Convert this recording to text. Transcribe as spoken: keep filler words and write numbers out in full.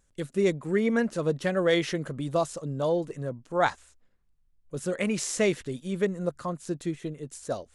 If the agreement of a generation could be thus annulled in a breath, was there any safety even in the Constitution itself?